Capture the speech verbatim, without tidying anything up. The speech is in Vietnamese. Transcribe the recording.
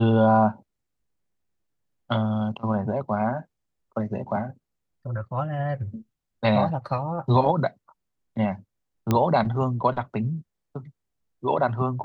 Ừ, uh, câu này dễ quá. Câu này dễ quá. Câu nào khó lên. Khó Nè, thật khó. gỗ đ... nè, gỗ đàn hương có đặc tính gỗ đàn hương